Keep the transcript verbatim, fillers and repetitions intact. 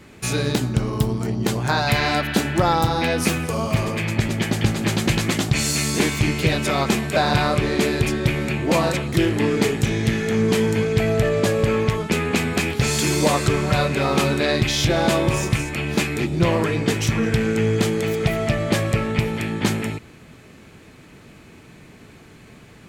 Nolan, you'll have to rise above. If you can't talk about it, what good would it do to walk around on eggshells, ignoring the truth?